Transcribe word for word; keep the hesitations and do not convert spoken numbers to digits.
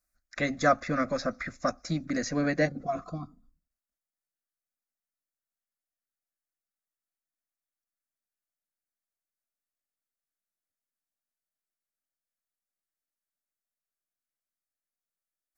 che è già più una cosa più fattibile, se vuoi vedere qualcosa.